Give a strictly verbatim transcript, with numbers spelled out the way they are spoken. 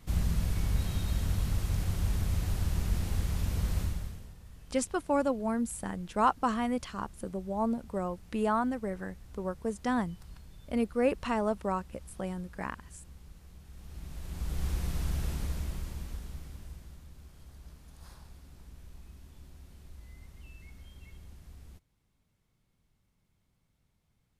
Just before the warm sun dropped behind the tops of the walnut grove beyond the river, the work was done, and a great pile of rockets lay on the grass.